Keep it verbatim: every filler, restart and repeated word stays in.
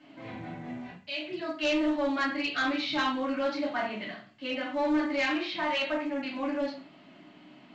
ఏపీలో కేంద్ర హోంమంత్రి అమిత్ షా మూడు రోజుల పర్యటన. కేంద్ర హోంమంత్రి అమిత్ షా రేపటి నుండి మూడు రోజులు